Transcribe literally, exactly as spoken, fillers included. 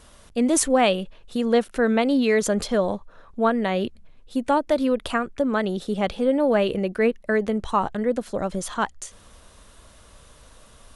In this way, he lived for many years until, one night, he thought that he would count the money he had hidden away in the great earthen pot under the floor of his hut.